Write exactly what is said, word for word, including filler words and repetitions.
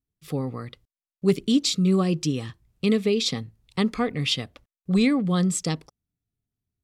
forward. With each new idea, innovation, and partnership, we're one step